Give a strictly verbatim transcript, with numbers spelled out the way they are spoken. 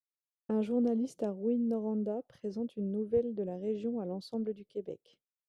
Un journaliste à Rouyn-Noranda présente une nouvelle de la région à l'ensemble du Québec.